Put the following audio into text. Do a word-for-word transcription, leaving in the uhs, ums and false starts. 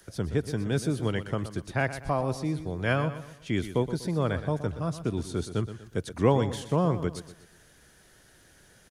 Some hits and misses when it comes to tax policies. Well, now she is focusing on a health and hospital system that's growing strong, but